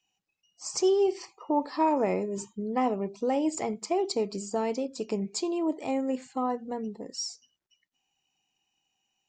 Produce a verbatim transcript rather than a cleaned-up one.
Steve Porcaro was never replaced and Toto decided to continue with only five members.